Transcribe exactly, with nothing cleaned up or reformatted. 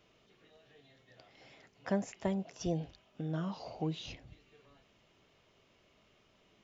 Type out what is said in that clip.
константин нахуй